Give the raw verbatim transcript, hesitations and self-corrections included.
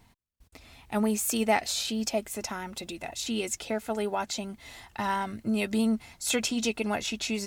And we see that she takes the time to do that. She is carefully watching, um, you know, being strategic in what she chooses